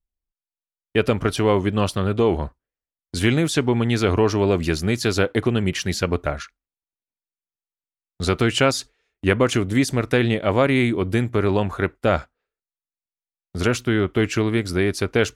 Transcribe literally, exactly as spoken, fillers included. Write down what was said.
Я там працював відносно недовго. Звільнився, бо мені загрожувала в'язниця за економічний саботаж. За той час я бачив дві смертельні аварії й один перелом хребта. Зрештою, той чоловік, здається, теж